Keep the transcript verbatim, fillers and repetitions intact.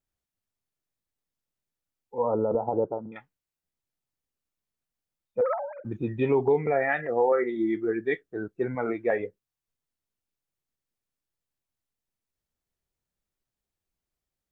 ولا ده حاجة تانية؟ بتديله جملة يعني وهو يبريدكت الكلمة اللي جاية.